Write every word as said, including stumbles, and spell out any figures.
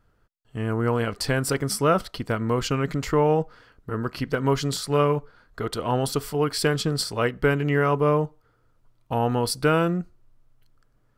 And we only have ten seconds left. Keep that motion under control. Remember, keep that motion slow. Go to almost a full extension, slight bend in your elbow. Almost done.